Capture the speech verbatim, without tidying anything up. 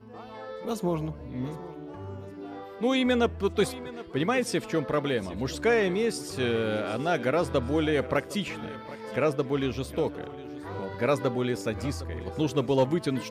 Возможно. Ну, именно, то есть, понимаете, в чем проблема? Мужская месть, она гораздо более практичная, гораздо более жестокая, гораздо более садистская. Вот нужно было вытянуть